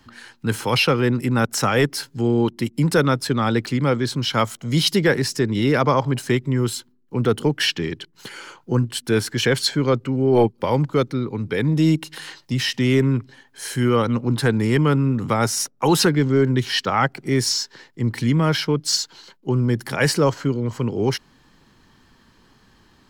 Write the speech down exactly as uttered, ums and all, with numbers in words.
eine Forscherin in einer Zeit, wo die internationale Klimawissenschaft wichtiger ist denn je, aber auch mit Fake News unter Druck steht. Und das Geschäftsführerduo Baumgörtel und Bendig, die stehen für ein Unternehmen, was außergewöhnlich stark ist im Klimaschutz und mit Kreislaufführung von Rohstoffen